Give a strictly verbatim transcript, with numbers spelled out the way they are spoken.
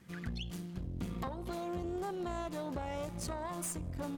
Over in the meadow by a tall sycamore,